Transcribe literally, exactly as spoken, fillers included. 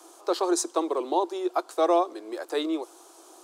حتى شهر سبتمبر الماضي أكثر من مئتين